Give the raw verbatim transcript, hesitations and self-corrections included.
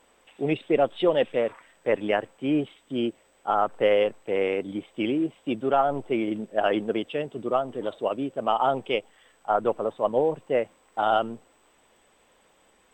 un'ispirazione per, per gli artisti, uh, per, per gli stilisti durante il, uh, il Novecento, durante la sua vita, ma anche uh, dopo la sua morte. Um,